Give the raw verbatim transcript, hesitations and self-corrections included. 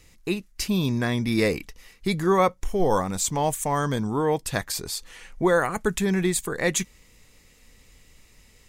eighteen ninety-eight. He grew up poor on a small farm in rural Texas, where opportunities for education